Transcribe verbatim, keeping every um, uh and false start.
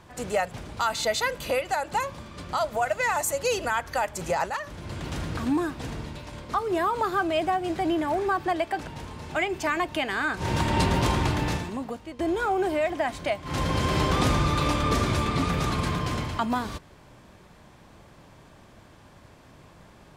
ಆ ಶಶಾಂಕ್ ಹೇಳ್ದ ಅಂತ ಆ ಒಡವೆ ಆಸೆಗೆ ಈ ನಾಟಕ ಆಡ್ತಿದ್ಯಾ ಅಲ್ಲ ಅಮ್ಮ ಅವ್ನು ಯಾವ ಮಹಾ ಮೇಧಾವಿ ಅಂತ ನೀನು ಅವನ ಮಾತನ್ನ ಲೆಕ್ಕ ಅವನೇನು ಚಾಣಕ್ಯನಾ ನಮಗೆ ಗೊತ್ತಿದ್ದನ್ನ ಅವನು ಹೇಳ್ದ ಅಷ್ಟೇ ಅಮ್ಮ